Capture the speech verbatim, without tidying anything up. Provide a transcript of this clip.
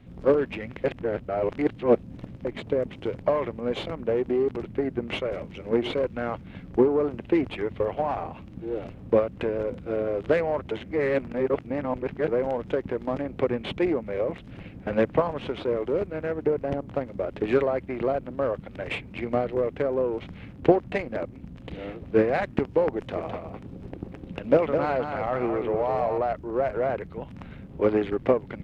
urging that I will get to take steps to ultimately someday be able to feed themselves. And we've said now, we're willing to feed you for a while. Yeah. But uh, uh, they want to scare, and they open in on this. They want to take their money and put in steel mills, and they promise us they'll do it, and they never do a damn thing about it. It's just like these Latin American nations. You might as well tell those fourteen of them. Yeah. The act of Bogota, and Milton Eisenhower, who was a wild ra ra radical with his Republican